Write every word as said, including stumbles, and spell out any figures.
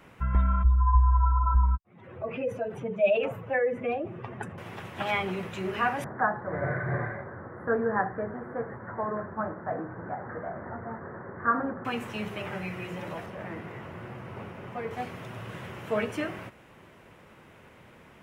Okay, so today's Thursday, and you do have a specialist. So you have fifty-six total points that you can get today. Okay. How many points do you think would be reasonable to earn? forty-two. forty-two?